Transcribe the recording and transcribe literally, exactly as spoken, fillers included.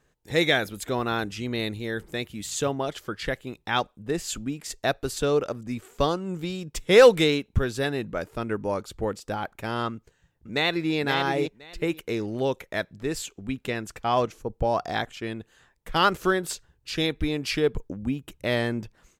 Hey guys, what's going on? G-Man here. Thank you so much for checking out this week's episode of the Fun V Tailgate presented by Thunderblog Sports dot com. Matty D and Matty, I Matty. take a look at this weekend's college football action, conference championship weekend.